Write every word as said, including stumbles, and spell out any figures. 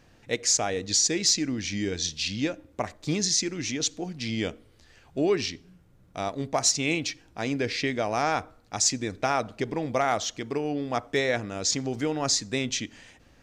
é que saia de seis cirurgias dia para quinze cirurgias por dia. Hoje, um paciente ainda chega lá acidentado, quebrou um braço, quebrou uma perna, se envolveu num acidente